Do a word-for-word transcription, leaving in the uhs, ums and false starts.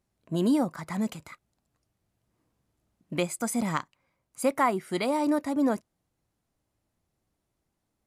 耳を傾けた。ベストセラー、世界ふれあいの旅の